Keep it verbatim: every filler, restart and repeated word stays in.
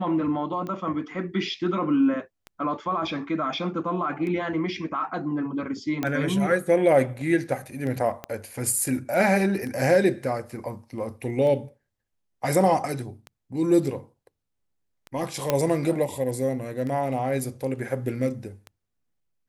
من الموضوع ده، فما بتحبش تضرب ال- الاطفال عشان كده، عشان تطلع جيل يعني مش متعقد من المدرسين، انا مش فاهمني؟ عايز اطلع الجيل تحت ايدي متعقد، بس الاهل الاهالي بتاعت الأط- الطلاب عايز انا اعقدهم، بيقول له اضرب، معكش خرزانه نجيب لك خرزانه، يا جماعه انا عايز الطالب يحب الماده.